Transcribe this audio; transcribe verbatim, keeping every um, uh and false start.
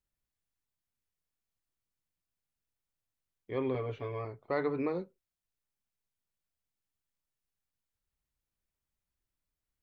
يلا يا باشا، أنا معاك. في حاجة في دماغك؟